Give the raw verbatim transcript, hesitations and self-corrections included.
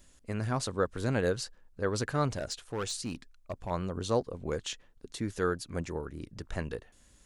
In the House of Representatives, there was a contest for a seat, upon the result of which the two-thirds majority depended.